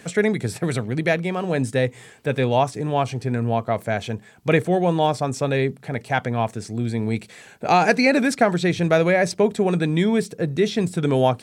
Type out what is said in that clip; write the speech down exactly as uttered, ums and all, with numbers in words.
Frustrating because there was a really bad game on Wednesday that they lost in Washington in walk-off fashion, but a four one loss on Sunday, kind of capping off this losing week. Uh, at the end of this conversation, by the way, I spoke to one of the newest additions to the Milwaukee